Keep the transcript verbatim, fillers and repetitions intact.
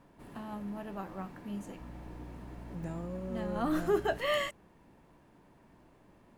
Um, what about rock music? No. No.